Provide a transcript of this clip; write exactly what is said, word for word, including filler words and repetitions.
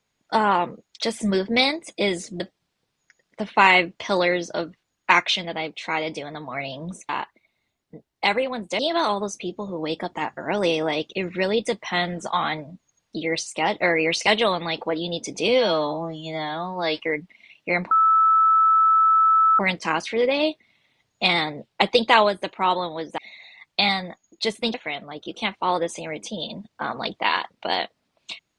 um, just movement is the the five pillars of action that I try to do in the mornings. Uh, everyone's different about all those people who wake up that early. Like it really depends on your sched or your schedule and like what you need to do, you know, like your your important task for the day. And I think that was the problem was that, and just think different. Like you can't follow the same routine um, like that. But